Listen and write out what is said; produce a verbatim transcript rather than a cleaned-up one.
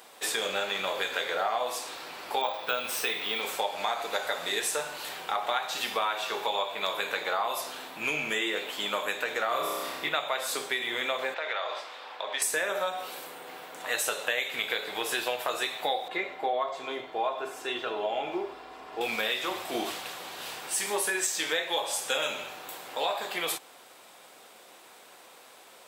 Pressionando em noventa graus, cortando, seguindo o formato da cabeça. A parte de baixo eu coloco em noventa graus, no meio aqui em noventa graus e na parte superior em noventa graus. Observa essa técnica que vocês vão fazer qualquer corte, não importa se seja longo ou médio ou curto. Se vocês estiverem gostando, coloca aqui nos